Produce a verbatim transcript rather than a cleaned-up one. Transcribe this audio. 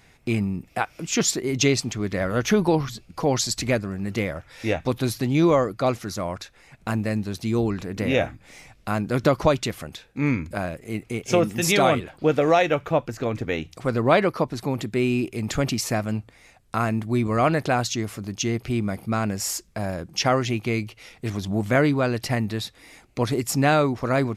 in uh, just adjacent to Adare. There are two go- courses together in Adare. Yeah. But there's the newer golf resort, and then there's the old Adare. Yeah. And they're, they're quite different. Mm. Uh, in, in, so it's the style. New one where the Ryder Cup is going to be. Where the Ryder Cup is going to be in twenty-seven. And we were on it last year for the J P McManus uh, charity gig. It was very well attended. But it's now what I would